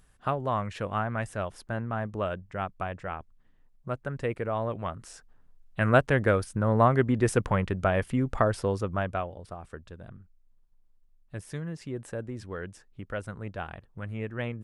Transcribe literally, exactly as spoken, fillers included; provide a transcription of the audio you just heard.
How long shall I myself spend my blood drop by drop? Let them take it all at once, and let their ghosts no longer be disappointed by a few parcels of my bowels offered to them." As soon as he had said these words, he presently died, when he had reigned